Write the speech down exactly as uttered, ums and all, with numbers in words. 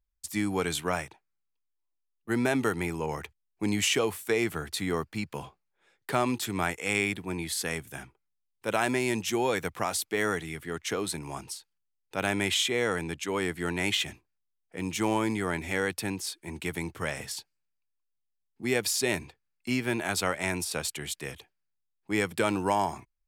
do what is right. Remember me, Lord, when you show favor to your people. Come to my aid when you save them, that I may enjoy the prosperity of your chosen ones, that I may share in the joy of your nation, and join your inheritance in giving praise. We have sinned, even as our ancestors did. We have done wrong